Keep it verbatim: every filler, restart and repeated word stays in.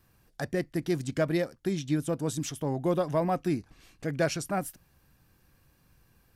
опять-таки в декабре тысяча девятьсот восемьдесят шестого года в Алматы, когда шестнадцать